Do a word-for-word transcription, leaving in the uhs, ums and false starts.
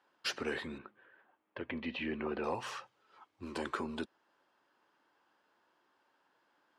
sprechen. Da ging die Tür nur auf und dann kommt